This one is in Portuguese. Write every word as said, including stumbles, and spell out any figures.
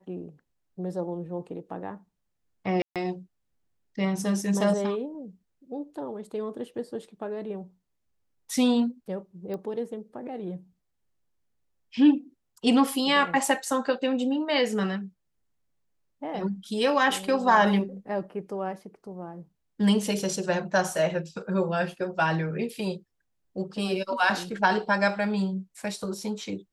que meus alunos vão querer pagar. Tem essa Mas sensação. aí, então, mas tem outras pessoas que pagariam. Sim. Eu, eu, por exemplo, pagaria. E no fim é a É, percepção que eu tenho de mim mesma, né? É é, o que eu acho que eu valho. é o que tu acha que tu vale. Nem sei se esse verbo tá certo. Eu acho que eu valho. Enfim, o Eu que acho eu que acho sim. que vale pagar pra mim faz todo sentido.